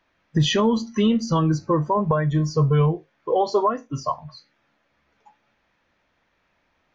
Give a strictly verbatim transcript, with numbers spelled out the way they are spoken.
The show's theme song is performed by Jill Sobule, who also writes the songs.